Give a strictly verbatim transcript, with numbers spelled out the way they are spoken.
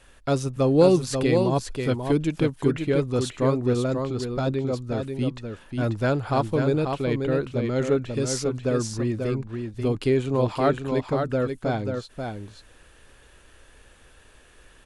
As the wolves came up, the fugitive could hear the strong, relentless padding of their feet, and then half a minute later the measured hiss of their breathing, the occasional hard click of their fangs.